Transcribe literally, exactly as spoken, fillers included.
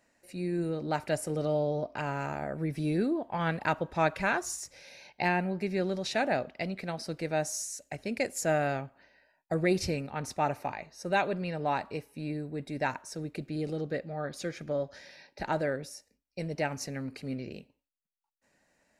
If you left us a little uh, review on Apple Podcasts, and we'll give you a little shout out. And you can also give us, I think it's a, a rating on Spotify. So that would mean a lot if you would do that. So we could be a little bit more searchable to others in the Down syndrome community.